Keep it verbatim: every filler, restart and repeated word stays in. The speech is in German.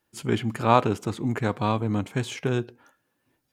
Zu welchem Grade ist das umkehrbar, wenn man feststellt